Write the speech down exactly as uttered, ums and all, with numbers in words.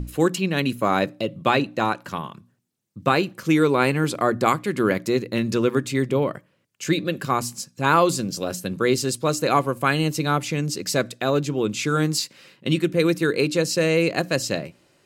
fourteen ninety-five at Byte dot com. Byte clear aligners are doctor-directed and delivered to your door. Treatment costs thousands less than braces, plus they offer financing options, accept eligible insurance, and you could pay with your H S A, F S A.